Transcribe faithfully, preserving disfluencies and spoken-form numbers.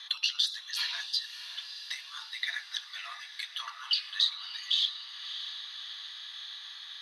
Tots els temes de l'Àngel, tema de caràcter melòdic que torna sobre si mateix.